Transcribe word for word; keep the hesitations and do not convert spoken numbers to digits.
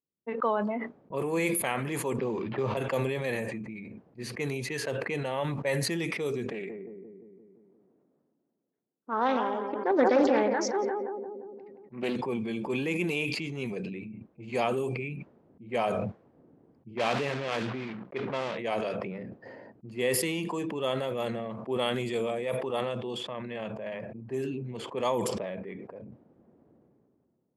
फिर कौन है? और वो एक फैमिली फोटो जो हर कमरे में रहती थी, जिसके नीचे सबके नाम पेन से लिखे होते थे। हाँ यार, कितना बदल गया है ना सब। बिल्कुल बिल्कुल, लेकिन एक चीज नहीं बदली, यादों की याद। यादें हमें आज भी कितना याद आती हैं। जैसे ही कोई पुराना गाना, पुरानी जगह या पुराना दोस्त सामने आता है, दिल मुस्कुरा उठता है देखकर।